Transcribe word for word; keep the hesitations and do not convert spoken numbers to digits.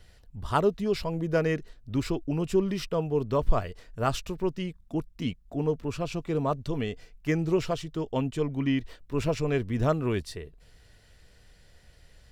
ভারতীয় সংবিধানের দুশো ঊনচল্লিশ নম্বর দফায় রাষ্ট্রপতি কর্তৃক কোনও প্রশাসকের মাধ্যমে কেন্দ্রশাসিত অঞ্চলগুলির প্রশাসনের বিধান রয়েছে।